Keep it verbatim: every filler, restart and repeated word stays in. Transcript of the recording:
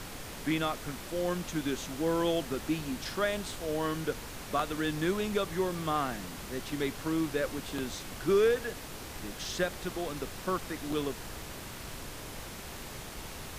Be not conformed to this world, but be ye transformed by the renewing of your mind, that ye may prove that which is good, the acceptable, and the perfect will of God.